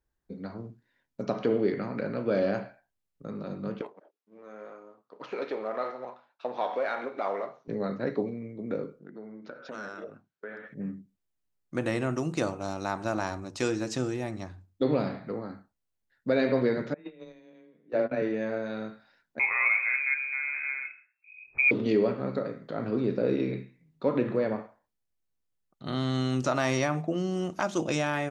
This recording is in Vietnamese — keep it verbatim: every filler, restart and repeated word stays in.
nó không, nó tập trung việc đó để nó về á, nên là nói chung uh, nói chung là nó không, không hợp với anh lúc đầu lắm, nhưng mà thấy cũng cũng được, cũng chắc mà ừ. Bên đấy nó đúng kiểu là làm ra làm, là chơi ra chơi ấy anh nhỉ? Đúng rồi, đúng rồi. Bên em công việc em thấy giờ này uh, nhiều á, nó có, có ảnh hưởng gì tới coding của em không? Uhm, dạo này em cũng áp dụng a i